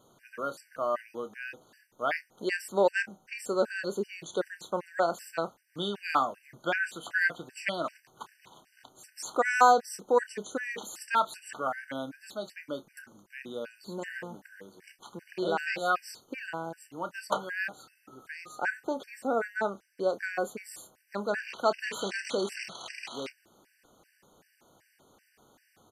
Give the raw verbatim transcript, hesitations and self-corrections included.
rest car look good, right? Yes, boy. So that is a huge difference from the rest, so. Meanwhile, you better subscribe to the channel. Subscribe, support the troops. Stop subscribing, man. This makes me make videos. No. Crazy. Anything else? Yeah. You want this on your ass? Your face? I think he's heard of him yet, guys. I'm gonna cut this and chase him. Yeah.